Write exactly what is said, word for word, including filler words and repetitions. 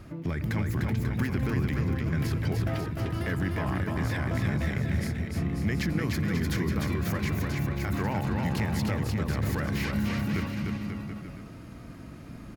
like comfort, breathability, and support. Every bond is happy in hands. Nature knows it needs to about refreshment. After all, you can't spell it without fresh.